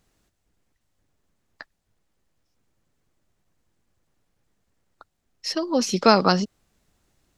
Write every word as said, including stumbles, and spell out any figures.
生活习惯有关系。